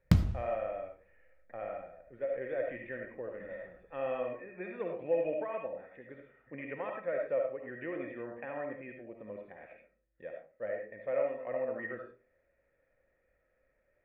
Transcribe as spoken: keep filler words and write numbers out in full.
Uh, uh, it, was, it was actually a Jeremy Corbyn reference. Um, this is a global problem, actually, because when you democratize stuff, what you're doing is you're empowering the people with the most passion. Yeah. Right? And so I don't, I don't want to rehearse